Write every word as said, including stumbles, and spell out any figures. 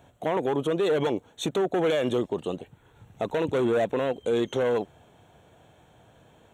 कौन करुँच एवं शीत को भाया एंजॉय करुँच कौन कहे आप